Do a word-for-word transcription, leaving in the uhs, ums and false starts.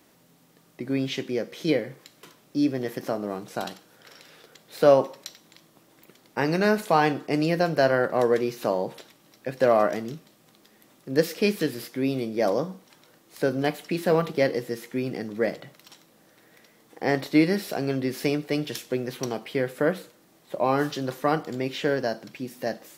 The green should be up here, even if it's on the wrong side. So I'm going to find any of them that are already solved, if there are any. In this case, there's this green and yellow. So the next piece I want to get is this green and red. And to do this, I'm going to do the same thing, just bring this one up here first. So orange in the front, and make sure that the piece that's